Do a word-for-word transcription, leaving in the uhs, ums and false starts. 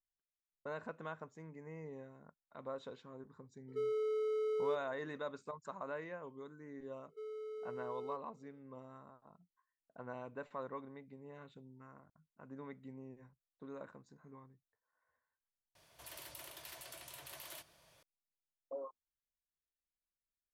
فانا خدت معاه خمسين جنيه، آه، ابقى اشقشق عليه ب خمسين جنيه. هو قايل لي بقى بيستنصح عليا وبيقول لي آه، انا والله العظيم آه، انا دافع للراجل مية جنيه عشان آه، اديله مية جنيه. قلت له لا، خمسين حلو عليك.